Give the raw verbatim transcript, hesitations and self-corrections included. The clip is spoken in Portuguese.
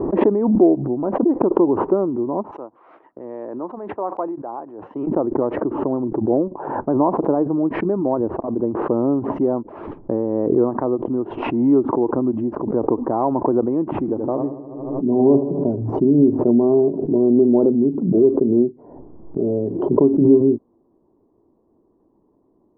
achei meio bobo, mas sabia que eu tô gostando? Nossa, é, não somente pela qualidade, assim, sabe, que eu acho que o som é muito bom, mas, nossa, traz um monte de memória, sabe, da infância, é, eu na casa dos meus tios, colocando disco pra tocar, uma coisa bem antiga, sabe? Nossa, sim, isso é uma, uma memória muito boa também, é, que conseguiu